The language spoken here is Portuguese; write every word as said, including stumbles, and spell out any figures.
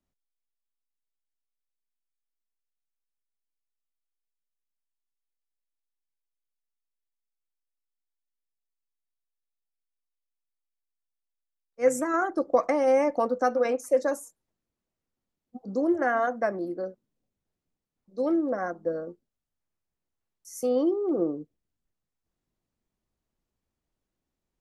Exato, co- é, quando tá doente, você já. Do nada, amiga. Do nada. Sim.